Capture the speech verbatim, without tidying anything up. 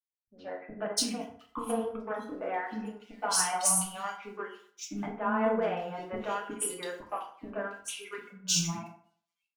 But you stayed once there, sigh along the arched roof, and die away as the dark figure crossed the earth's shrinking moonlight.